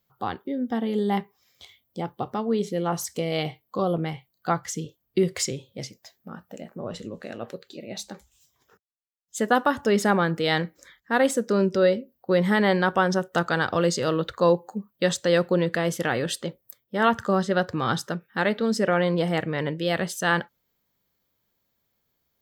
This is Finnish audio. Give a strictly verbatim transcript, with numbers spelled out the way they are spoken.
ympärille. Ja Papa Weasley laskee kolme, kaksi, yksi. Ja sitten mä ajattelin, että mä voisin lukea loput kirjasta. Se tapahtui saman tien. Harrystä tuntui, kuin hänen napansa takana olisi ollut koukku, josta joku nykäisi rajusti. Jalat kohosivat maasta. Harry tunsi Ronin ja Hermionen vieressään.